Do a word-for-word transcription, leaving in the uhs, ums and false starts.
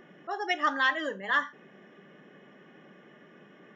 ก็จะไปทำร้านอื่นไหมล่ะ